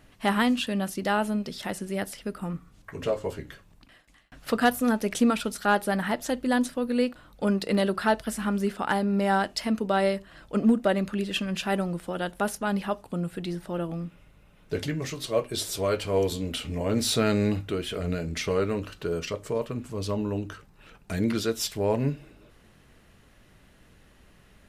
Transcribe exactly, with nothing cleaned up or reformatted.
Herr Hein, schön, dass Sie da sind. Ich heiße Sie herzlich willkommen. Guten Tag, Frau Fink. Vor kurzem hat der Klimaschutzrat seine Halbzeitbilanz vorgelegt und in der Lokalpresse haben Sie vor allem mehr Tempo bei und Mut bei den politischen Entscheidungen gefordert. Was waren die Hauptgründe für diese Forderungen? Der Klimaschutzrat ist zweitausendneunzehn durch eine Entscheidung der Stadtverordnetenversammlung eingesetzt worden.